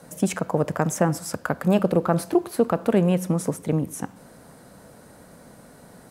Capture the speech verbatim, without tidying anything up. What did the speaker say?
достичь какого-то консенсуса, как некоторую конструкцию, к которой имеет смысл стремиться.